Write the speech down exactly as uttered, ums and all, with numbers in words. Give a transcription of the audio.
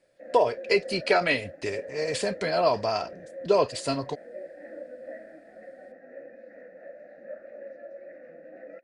Poi eticamente è sempre una roba, loro ti stanno